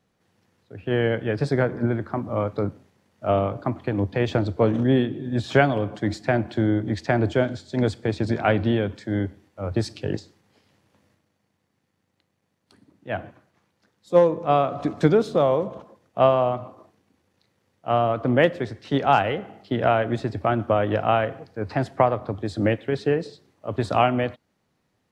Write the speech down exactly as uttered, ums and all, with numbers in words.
So here, yeah, this is a little com uh, the uh, complicated notations, but we, it's general to extend to extend the single species idea to uh, this case. Yeah. So uh, to, to do so, uh, uh, the matrix Ti, Ti, which is defined by yeah, I, the tensor product of these matrices of this R matrix.